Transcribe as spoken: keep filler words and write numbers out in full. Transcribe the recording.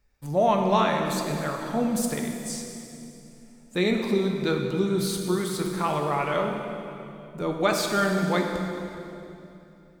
long lives in their home states. They include the blue spruce of Colorado, the western white